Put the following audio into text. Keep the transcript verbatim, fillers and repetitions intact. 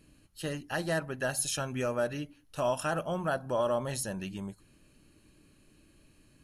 که اگر به دستشان بیاوری تا آخر عمرت با آرامش زندگی میکنی.